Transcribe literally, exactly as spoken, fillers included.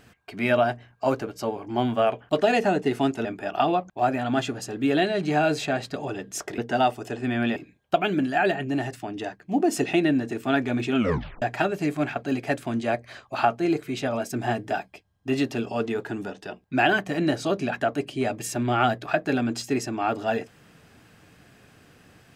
كبيرة أو تبي تصور منظر. بطارية هذا التليفون ثلاثة أمبير أور، وهذه أنا ما أشوفها سلبية لأن الجهاز شاشته أولد سكرين ثلاثة آلاف وثلاثمية ملي. طبعا من الأعلى عندنا هيدفون جاك، مو بس الحين إن التليفونات قام يشيلون جاك، هذا التليفون حاطين لك هيدفون جاك وحاطين لك في شغلة اسمها داك ديجيتال أوديو كونفرتر، معناته إن الصوت اللي راح تعطيك إياه بالسماعات وحتى لما تشتري سماعات غالية